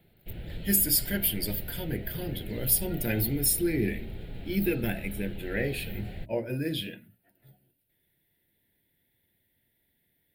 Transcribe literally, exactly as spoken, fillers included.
His descriptions of comic content were sometimes misleading, either by exaggeration or elision.